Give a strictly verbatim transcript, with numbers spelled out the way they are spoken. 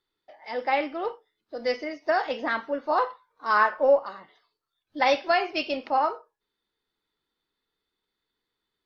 alkyl group. So this is the example for R O R. Likewise, we can form